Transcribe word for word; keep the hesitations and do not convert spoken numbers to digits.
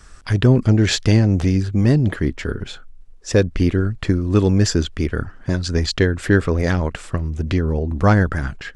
"I don't understand these men creatures," said Peter to little Missus Peter as they stared fearfully out from the dear old briar patch.